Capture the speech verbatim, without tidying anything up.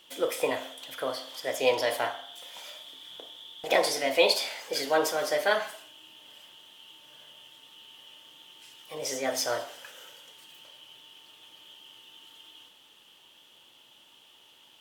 Looks thinner, of course, so that's the end so far. The gun's just about finished. This is one side so far. And this is the other side.